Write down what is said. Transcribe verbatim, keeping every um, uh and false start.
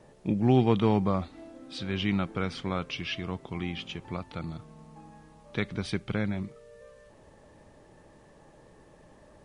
U gluvo doba svežina presvlači široko lišće platana, tek da se prenem,